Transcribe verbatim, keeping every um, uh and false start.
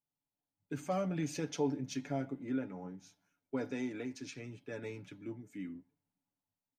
The family settled in Chicago, Illinois, where they later changed their name to Bloomfield.